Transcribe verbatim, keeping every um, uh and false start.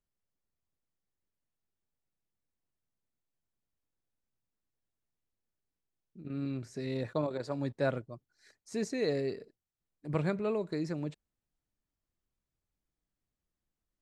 Mm, sí, es como que son muy tercos. Sí, sí. Eh, por ejemplo, algo que dicen mucho